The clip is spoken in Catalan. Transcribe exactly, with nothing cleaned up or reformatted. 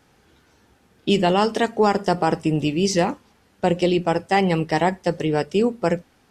I de l'altra quarta part indivisa, perquè li pertany amb caràcter privatiu per